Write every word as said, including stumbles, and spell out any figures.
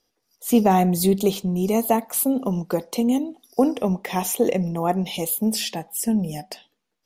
Sie war im südlichen Niedersachsen um Göttingen und um Kassel im Norden Hessens stationiert.